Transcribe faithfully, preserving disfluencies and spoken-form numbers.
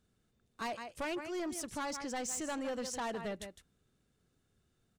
I, I frankly am surprised because I sit on the other side of that